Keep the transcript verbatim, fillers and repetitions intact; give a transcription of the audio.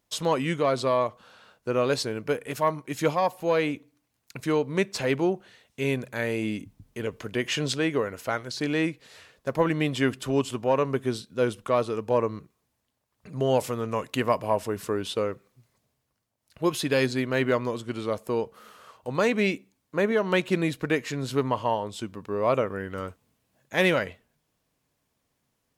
smart you guys are that are listening. But if I'm, if you're halfway, if you're mid-table in a in a predictions league or in a fantasy league, that probably means you're towards the bottom, because those guys at the bottom more often than not give up halfway through. So, whoopsie daisy. Maybe I'm not as good as I thought, or maybe maybe I'm making these predictions with my heart on Super Brew. I don't really know. Anyway.